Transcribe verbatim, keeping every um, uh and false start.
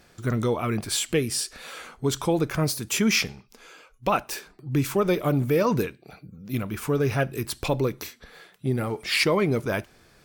was going to go out into space, was called the Constitution. But before they unveiled it, you know, before they had its public, you know, showing of that,